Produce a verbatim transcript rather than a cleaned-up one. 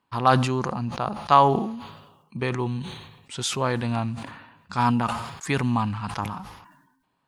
halajur anta tahu belum sesuai dengan kehendak firman hatala.